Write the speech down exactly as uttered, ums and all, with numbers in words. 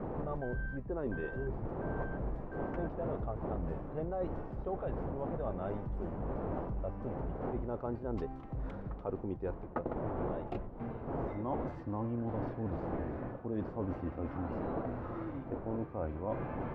そんなもう言ってないんで、全然来たのは感じなんで、店内紹介するわけではないという、ざっくり的な感じなんで、軽く見てやってください。はい。砂、砂肝だそうですね。これサービスいただきます。で、この回は